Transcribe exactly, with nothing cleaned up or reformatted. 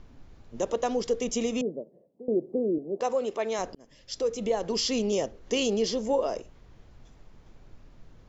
Да потому что ты телевизор. Ты, ты, никого не понятно, что тебя души нет. Ты не живой.